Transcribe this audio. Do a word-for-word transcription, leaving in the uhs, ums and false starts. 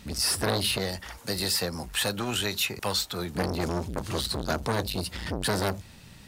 być w stresie, będzie sobie mógł przedłużyć postój, będzie mógł po prostu zapłacić przez